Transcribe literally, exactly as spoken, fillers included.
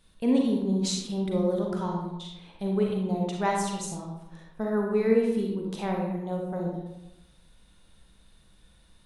In the evening she came to a little cottage, and went in there to rest herself, for her weary feet would carry her no further.